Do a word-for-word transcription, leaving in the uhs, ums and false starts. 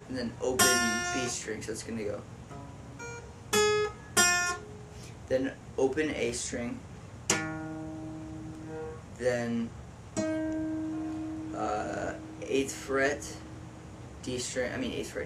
and then open B string, so it's going to go. Then open A string, then uh, eighth fret, D string, I mean eighth fret,